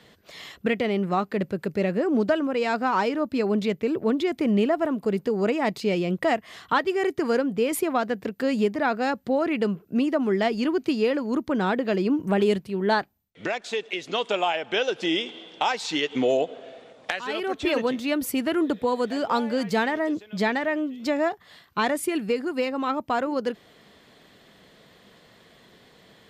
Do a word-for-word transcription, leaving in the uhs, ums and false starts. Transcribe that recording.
பிரிட்டனின் வாக்கெடுப்புக்கு பிறகு முதல் முறையாக ஐரோப்பிய ஒன்றியத்தில் ஒன்றியத்தின் நிலவரம் குறித்து உரையாற்றிய யங்கர் அதிகரித்து வரும் தேசியவாதத்திற்கு எதிராக போரிடும் மீதமுள்ள இருபத்தி ஏழு உறுப்பு நாடுகளையும் வலியுறுத்தியுள்ளார். Brexit is not a liability. I see it more as an ஐரோப்பிய ஒன்றியம் சிதறுண்டு போவது அங்கு ஜனரஞ்சக அரசியல் வெகு வேகமாக பரவுவதற்கு